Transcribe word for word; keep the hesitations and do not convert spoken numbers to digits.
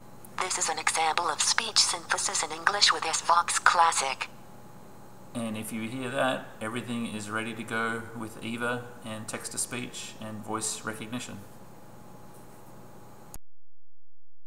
This is an example of speech synthesis in English with S Vox Classic. And if you hear that, everything is ready to go with Eva and text-to-speech and voice recognition.